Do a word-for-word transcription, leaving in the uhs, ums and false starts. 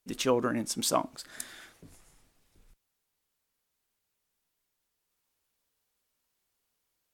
the children in some songs.